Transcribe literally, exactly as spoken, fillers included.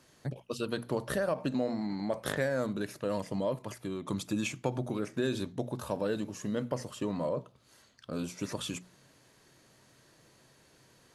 J'avais pour très rapidement ma très humble expérience au Maroc parce que, comme je t'ai dit, je suis pas beaucoup resté, j'ai beaucoup travaillé, du coup, je suis même pas sorti au Maroc. Euh, je suis sorti